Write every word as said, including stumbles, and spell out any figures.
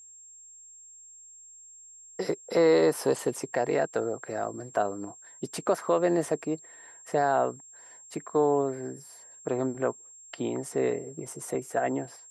E- Eso es el sicariato, lo que ha aumentado, ¿no? Y chicos jóvenes aquí, o sea, chicos, por ejemplo, quince dieciséis años.